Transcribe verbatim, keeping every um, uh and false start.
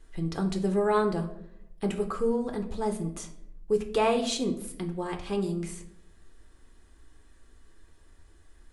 and onto the veranda, and were cool and pleasant, with gay chintz and white hangings.